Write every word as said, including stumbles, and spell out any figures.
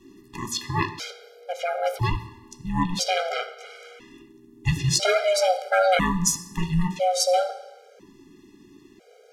That's correct. If you're with me, you understand that. If you start using pronouns that you have used now,